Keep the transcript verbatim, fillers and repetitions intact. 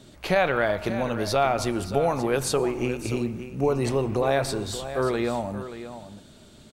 cataract in one of his eyes he was born with, so he, he, he wore these little glasses early on.